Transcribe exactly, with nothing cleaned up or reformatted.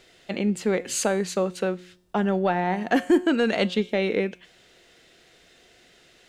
And into it so sort of unaware and uneducated.